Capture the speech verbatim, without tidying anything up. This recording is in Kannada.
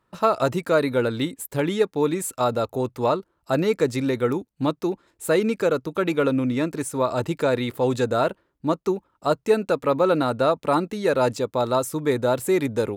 ಅರ್ಹ ಅಧಿಕಾರಿಗಳಲ್ಲಿ ಸ್ಥಳೀಯ ಪೊಲೀಸ್ ಆದ ಕೋತ್ವಾಲ್, ಅನೇಕ ಜಿಲ್ಲೆಗಳು ಮತ್ತು ಸೈನಿಕರ ತುಕಡಿಗಳನ್ನು ನಿಯಂತ್ರಿಸುವ ಅಧಿಕಾರಿ ಫೌಜದಾರ್ ಮತ್ತು ಅತ್ಯಂತ ಪ್ರಬಲನಾದ ಪ್ರಾಂತೀಯ ರಾಜ್ಯಪಾಲ ಸುಬೇದಾರ್ ಸೇರಿದ್ದರು.